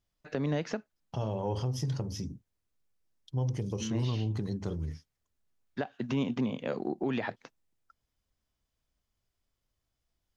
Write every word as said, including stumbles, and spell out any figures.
حتى مين هيكسب؟ اه هو خمسين خمسين، ممكن برشلونة مش، ممكن انتر ميلان. لا اديني اديني قول لي حتى.